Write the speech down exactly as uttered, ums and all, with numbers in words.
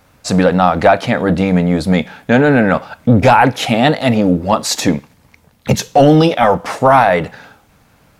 To be like, nah, God can't redeem and use me. No, no, no, no. God can, and he wants to. It's only our pride